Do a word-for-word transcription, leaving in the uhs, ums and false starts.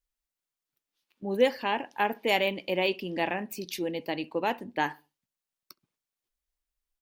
Mudéjar artearen eraikin garrantzitsuenetariko bat da.